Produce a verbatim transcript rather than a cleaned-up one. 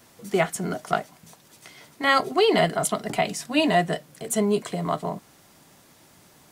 the atom look like. Now we know that that's not the case. We know that it's a nuclear model.